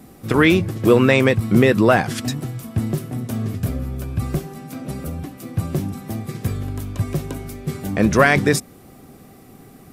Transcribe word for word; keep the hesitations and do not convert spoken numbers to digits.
Three, we'll name it mid-left. And drag this